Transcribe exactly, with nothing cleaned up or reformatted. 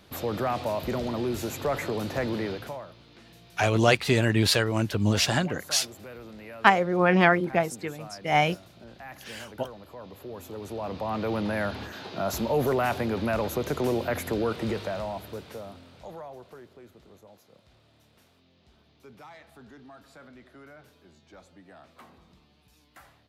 For drop-off, you don't want to lose the structural integrity of the car. I would like to introduce everyone to Melissa Hendricks. Hi, everyone. How are you guys doing today? Well, before, so there was a lot of Bondo in there, uh, some overlapping of metal, so it took a little extra work to get that off, but uh, overall we're pretty pleased with the results though. The diet for Goodmark seventy CUDA is just begun.